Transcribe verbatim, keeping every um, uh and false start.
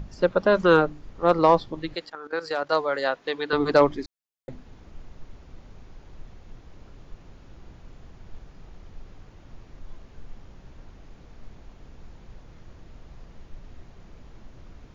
इससे पता है ना थोड़ा लॉस होने के चांसेस ज्यादा बढ़ जाते हैं बिना विदाउट रिस्क।